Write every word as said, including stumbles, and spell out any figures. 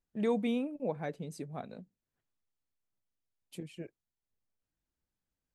溜冰我还挺喜欢的，就是